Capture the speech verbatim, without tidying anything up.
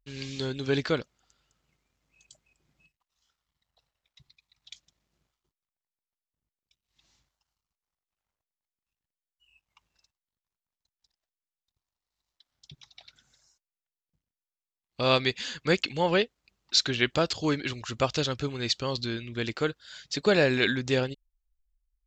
Une nouvelle école. Ah mais mec, moi en vrai, ce que j'ai pas trop aimé, donc je partage un peu mon expérience de nouvelle école. C'est quoi la- le, le dernier?